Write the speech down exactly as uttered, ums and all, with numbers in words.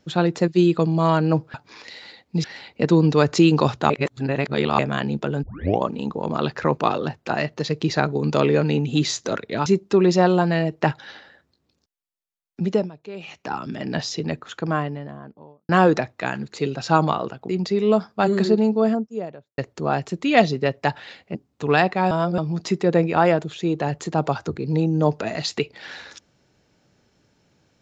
kun sä olit sen viikon maannut, niin, ja tuntuu, että siinä kohtaa ne rekoilaamaan niin paljon niin kuin omalle kropalle, tai että se kisakunto oli jo niin historiaa. Sitten tuli sellainen, että miten mä kehtaan mennä sinne, koska mä en enää ole näytäkään nyt siltä samalta kuin silloin, vaikka mm. se niin kuin ihan tiedostettua, että sä tiesit, että, että tulee käymään, mutta sitten jotenkin ajatus siitä, että se tapahtuikin niin nopeasti.